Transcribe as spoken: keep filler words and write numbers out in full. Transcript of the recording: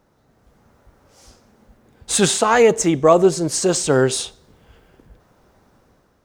Society, brothers and sisters,